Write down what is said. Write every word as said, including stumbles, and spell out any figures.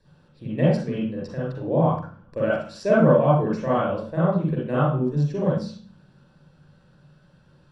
He next made an attempt to walk, but after several awkward trials found he could not move his joints.